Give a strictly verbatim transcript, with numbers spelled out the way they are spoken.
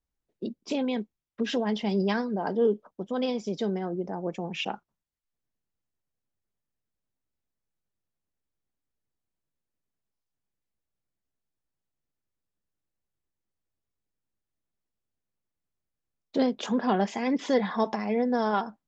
一界面不是完全一样的，就是我做练习就没有遇到过这种事儿。对，重考了三次，然后白人的